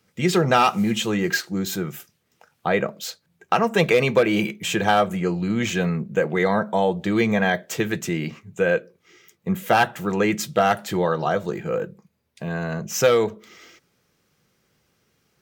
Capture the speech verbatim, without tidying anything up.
These are not mutually exclusive items. I don't think anybody should have the illusion that we aren't all doing an activity that in fact relates back to our livelihood. And so